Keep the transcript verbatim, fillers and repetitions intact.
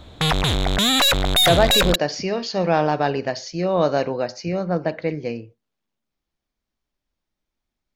Debat i votació sobre la validació o derogació del decret llei.